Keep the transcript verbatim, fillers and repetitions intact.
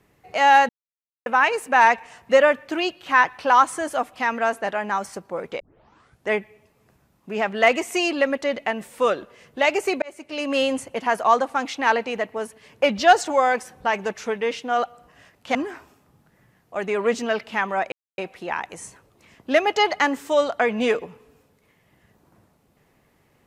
uh, device back, there are three classes of cameras that are now supported. There, we have legacy, limited, and full. Legacy basically means it has all the functionality that was, it just works like the traditional Canon or the original camera A P Is. Limited and full are new.